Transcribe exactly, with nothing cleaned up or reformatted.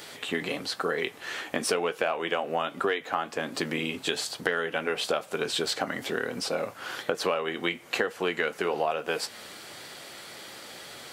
Q game's great. And so with that, we don't want great content to be just buried under stuff that is just coming through. And so that's why we, we carefully go through a lot of this.